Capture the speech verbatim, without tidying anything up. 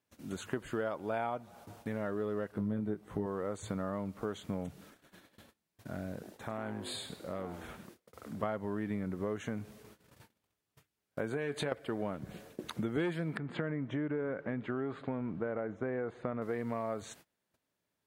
the scripture out loud. You know, I really recommend it for us in our own personal uh, times of Bible reading and devotion. Isaiah chapter one. The vision concerning Judah and Jerusalem that Isaiah son of Amoz